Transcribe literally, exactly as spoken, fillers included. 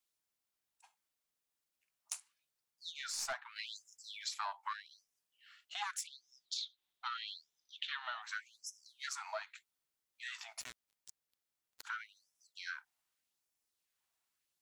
He is secondly, he is felt by he had some I you can't remember exactly he isn't like anything to kind of yeah.